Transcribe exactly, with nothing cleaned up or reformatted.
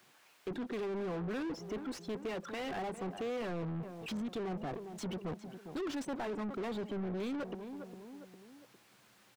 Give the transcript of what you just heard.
Et tout ce que j'avais mis en bleu, c'était tout ce qui était attrait à la santé euh, physique et mentale, typiquement. Donc je sais par exemple que là j'ai fait une ligne